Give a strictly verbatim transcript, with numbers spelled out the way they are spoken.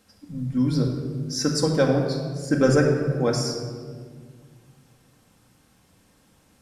douze, sept cent quarante Sébazac-Courès